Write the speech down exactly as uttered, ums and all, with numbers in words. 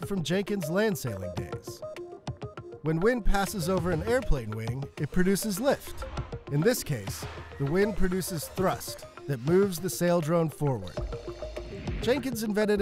from Jenkins' land sailing days. When wind passes over an airplane wing, it produces lift. In this case, the wind produces thrust that moves the sail drone forward. Jenkins invented